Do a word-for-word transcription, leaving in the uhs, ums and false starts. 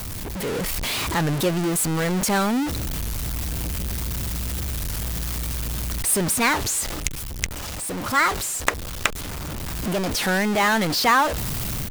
booth. I'm going to give you some room tone, some snaps, some claps. I'm going to turn down and shout.